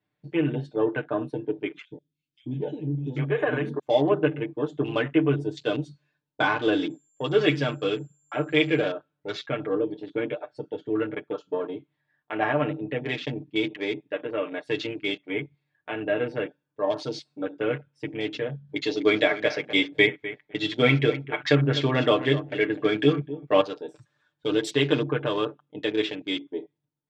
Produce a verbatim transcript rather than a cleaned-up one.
list router comes into picture. You get a request, forward that request to multiple systems parallelly. For this example, I've created a REST controller which is going to accept a student request body, and I have an integration gateway, that is our messaging gateway, and there is a process method signature which is going to act as a gateway, which is going to accept the student object and it is going to process it. So let's take a look at our integration gateway.